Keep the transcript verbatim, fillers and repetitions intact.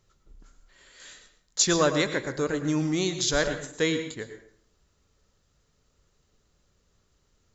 Человека, который не умеет жарить стейки.